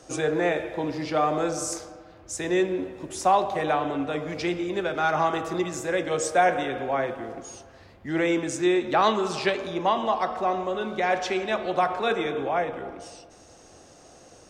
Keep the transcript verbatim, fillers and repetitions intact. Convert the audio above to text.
Üzerine konuşacağımız senin kutsal kelamında yüceliğini ve merhametini bizlere göster diye dua ediyoruz. Yüreğimizi yalnızca imanla aklanmanın gerçeğine odakla diye dua ediyoruz.